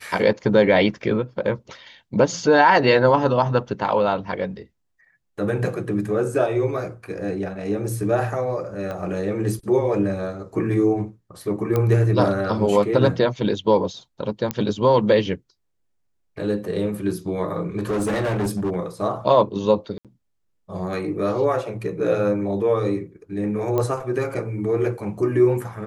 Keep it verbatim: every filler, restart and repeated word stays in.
حاجات كده جعيد كده فاهم. بس عادي يعني، واحدة واحدة بتتعود على الحاجات دي. طب انت كنت بتوزع يومك آه، يعني ايام السباحة آه، على ايام الاسبوع ولا كل يوم؟ اصل كل يوم دي لا، هتبقى هو تلات مشكلة. أيام في الأسبوع، بس تلات أيام في الأسبوع والباقي جيم. ثلاث ايام في الاسبوع متوزعين على الاسبوع صح؟ اه بالظبط كده. اه، يبقى هو عشان كده الموضوع، لانه هو صاحبي ده كان بيقول لك كان كل يوم في